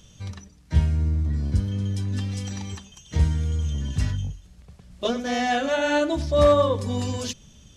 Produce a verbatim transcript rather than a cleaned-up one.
Panela no fogo.